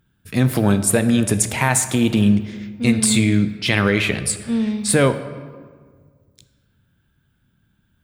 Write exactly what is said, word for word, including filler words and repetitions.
influence, that means it's cascading mm-hmm. into generations. Mm. So